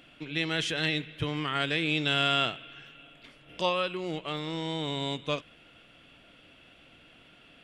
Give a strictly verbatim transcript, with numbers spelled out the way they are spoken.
لم شهدتم علينا قالوا أنطق